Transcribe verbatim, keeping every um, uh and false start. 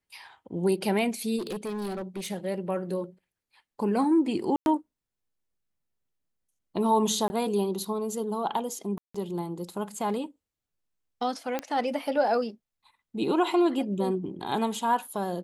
وكمان في ايه تاني يا ربي شغال برضو؟ كلهم بيقولوا ان هو مش شغال يعني، بس هو نزل اللي هو أليس ان بوردرلاند، اتفرجتي عليه؟ اه اتفرجت عليه، ده حلو قوي. بيقولوا حلو بحبه. جدا. انا مش عارفة